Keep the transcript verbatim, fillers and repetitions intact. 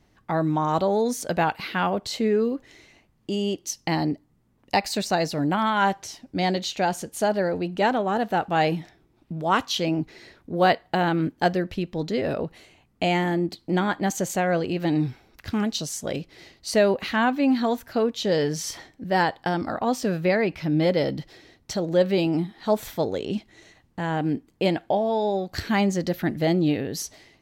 our models about how to eat and exercise or not, manage stress, et cetera. We get a lot of that by watching what um, other people do and not necessarily even consciously. So having health coaches that um, are also very committed to living healthfully um, in all kinds of different venues